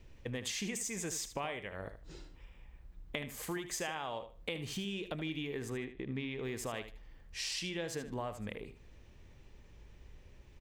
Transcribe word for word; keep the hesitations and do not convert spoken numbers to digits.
and then she sees a spider and freaks out, and he immediately immediately is like, she doesn't love me.